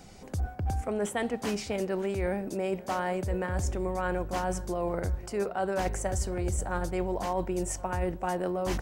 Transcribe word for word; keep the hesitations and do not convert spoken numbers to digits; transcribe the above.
From the centerpiece chandelier made by the master Murano glassblower to other accessories, uh, they will all be inspired by the logo.